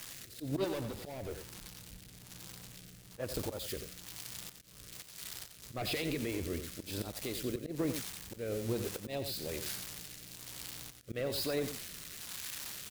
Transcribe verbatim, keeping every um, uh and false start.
will of the Father? That's the question. Mashenke be'ivrit, which is not the case with an ivrit, with a, with a male slave. A male slave